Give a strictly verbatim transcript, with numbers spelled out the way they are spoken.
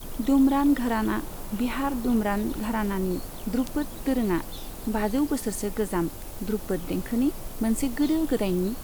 दुमरान घराना बिहार दुमरान घरानानि ध्रुपद दोरोङा बाजौ बोसोरसो गोजाम ध्रुपद देंखोनि मोनसे गोदो गोदायनि